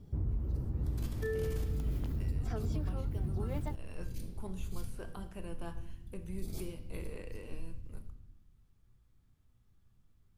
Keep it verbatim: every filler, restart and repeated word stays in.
Cumhurbaşkanı'nın konuşması Ankara'da büyük bir